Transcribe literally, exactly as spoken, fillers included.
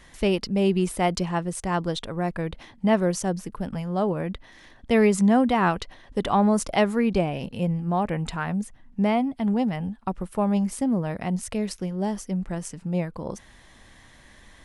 Fate may be said to have established a record never subsequently lowered. There is no doubt that almost every day in modern times, men and women are performing similar and scarcely less impressive miracles.